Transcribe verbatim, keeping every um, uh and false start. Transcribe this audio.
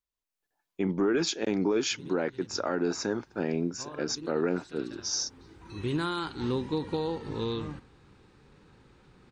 In British English, brackets are the same things as parentheses. बिना लोगों को